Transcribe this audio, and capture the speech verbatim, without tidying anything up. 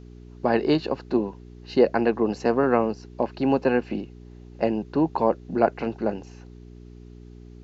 By the age of two, she had undergone several rounds of chemotherapy and two cord blood transplants.